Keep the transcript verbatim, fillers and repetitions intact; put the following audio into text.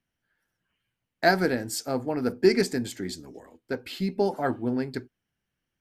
evidence of one of the biggest industries in the world that people are willing to